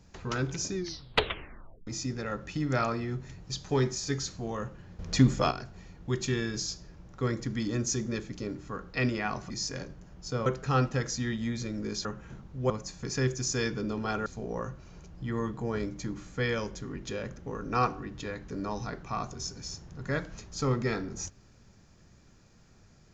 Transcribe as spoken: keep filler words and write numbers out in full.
parentheses, we see that our p-value is zero point six four two five, which is going to be insignificant for any alpha set. So what context you're using this, or what it's safe to say that no matter for, you're going to fail to reject or not reject the null hypothesis. Okay? So again, it's